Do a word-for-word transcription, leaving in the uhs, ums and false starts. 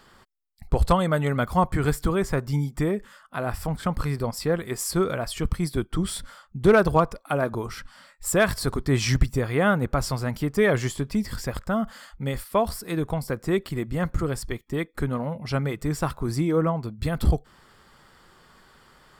Pourtant, Emmanuel Macron a pu restaurer sa dignité à la fonction présidentielle, et ce, à la surprise de tous, de la droite à la gauche. Certes, ce côté jupitérien n'est pas sans inquiéter, à juste titre, certains, mais force est de constater qu'il est bien plus respecté que ne l'ont jamais été Sarkozy et Hollande, bien trop.